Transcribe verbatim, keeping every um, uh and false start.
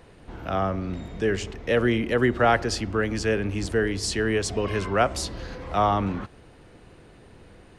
Um, there's every every practice he brings it, and he's very serious about his reps. Um,